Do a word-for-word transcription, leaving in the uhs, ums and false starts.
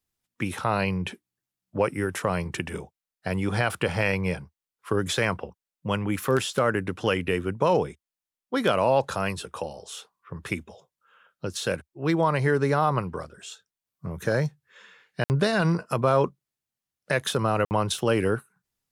behind what you're trying to do, and you have to hang in. For example, when we first started to play David Bowie, we got all kinds of calls from people that said, we want to hear the Allman Brothers, okay? And then about X amount of months later,